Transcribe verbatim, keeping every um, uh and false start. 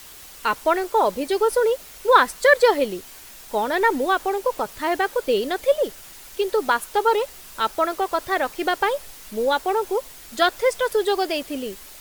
ଆପଣଙ୍କ ଅଭିଯୋଗ ଶୁଣି ମୁଁ ଆଶ୍ଚର୍ଯ୍ୟ ହେଲି, କ'ଣ ନା ମୁଁ ଆପଣଙ୍କୁ କଥା ହେବାକୁ ଦେଇନଥିଲି, କିନ୍ତୁ ବାସ୍ତବରେ ଆପଣଙ୍କ କଥା ରଖିବା ପାଇଁ ମୁଁ ଆପଣଙ୍କୁ ଯଥେଷ୍ଟ ସୁଯୋଗ ଦେଇଥିଲି।